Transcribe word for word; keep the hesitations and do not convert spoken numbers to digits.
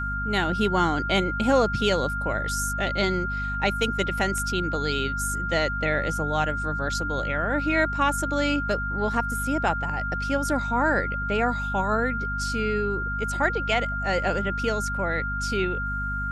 No, he won't. And he'll appeal, of course. And I think the defense team believes that there is a lot of reversible error here, possibly, but we'll have to see about that. Appeals are hard. They are hard to, it's hard to get a, an appeals court to